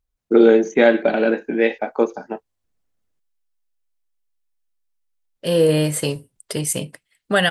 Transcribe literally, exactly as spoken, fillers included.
prudencial para hablar de, de estas cosas, ¿no? Eh, sí, sí, sí. Bueno,